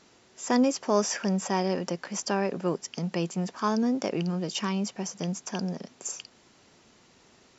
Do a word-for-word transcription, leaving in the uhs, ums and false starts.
Sunday's polls coincided with the historic vote in Beijing's parliament that removed the Chinese president's term limits